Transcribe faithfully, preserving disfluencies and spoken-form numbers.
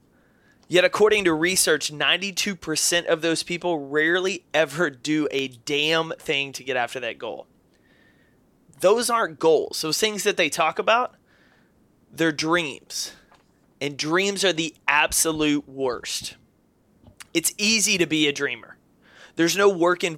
Yet according to research, ninety-two percent of those people rarely ever do a damn thing to get after that goal. Those aren't goals. Those things that they talk about, they're dreams. And dreams are the absolute worst. It's easy to be a dreamer. There's no work involved.